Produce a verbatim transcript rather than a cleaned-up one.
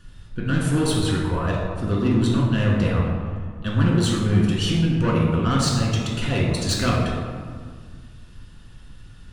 But no force was required, for the lid was not nailed down, and when it was removed, a human body in the last stage of decay was discovered.